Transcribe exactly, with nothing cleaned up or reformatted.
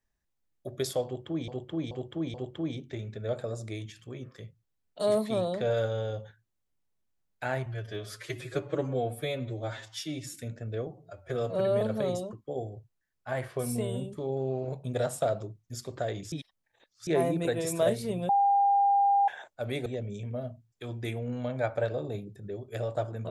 o pessoal do Twitter, do Twitter, do Twitter, do Twitter, entendeu? Aquelas gays de Twitter que Aham. fica, ai meu Deus, que fica promovendo o artista, entendeu? Pela primeira vez pro Aham. povo. Ai, foi Sim. muito engraçado escutar isso. E Ai, aí, pra amiga, eu distrair, imagino. amiga e a minha irmã, eu dei um mangá pra ela ler, entendeu? Ela tava lendo